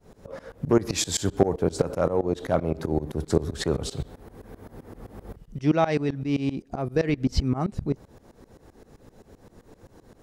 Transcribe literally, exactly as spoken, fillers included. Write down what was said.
British supporters that are always coming to, to, to Silverstone. July will be a very busy month with